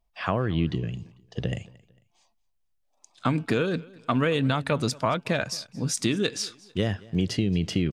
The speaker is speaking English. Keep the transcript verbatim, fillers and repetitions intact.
how are you doing today? I'm good. I'm ready to knock out this podcast. Let's do this. Yeah, me too. Me too.